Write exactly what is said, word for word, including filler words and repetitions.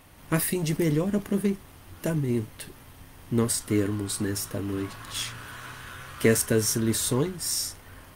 a fim de melhor aproveitamento nós termos nesta noite. Que estas lições